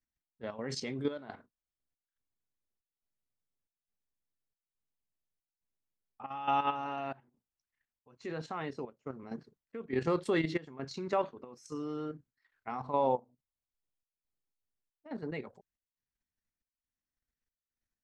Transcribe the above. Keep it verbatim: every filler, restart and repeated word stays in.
对啊，我是贤哥呢。啊，我记得上一次我做什么，就比如说做一些什么青椒土豆丝，然后但是那个不